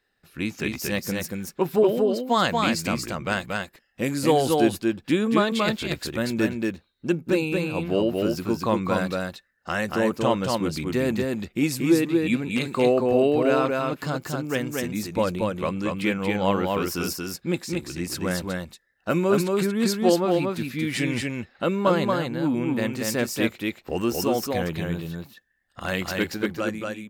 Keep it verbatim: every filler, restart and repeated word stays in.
Free thirty seconds before Force five be stumbling back, back. Exhausted, Exhausted too much effort expended, expended. The bane of all physical combat. combat. I thought, I thought Thomas, Thomas would be dead. dead. He's rid, human ichor poured out from the cuts and rents in his body from the general orifices, mixing with his sweat. A most, a most curious, curious form, form of heat diffusion, a minor, a minor wound antiseptic, antiseptic for the salt carried in it. I expected a bloody... bloody